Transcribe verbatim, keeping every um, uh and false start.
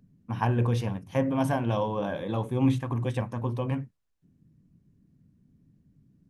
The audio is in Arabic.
محل كشري يعني تحب مثلا لو لو في يوم مش تاكل كشري هتاكل طاجن؟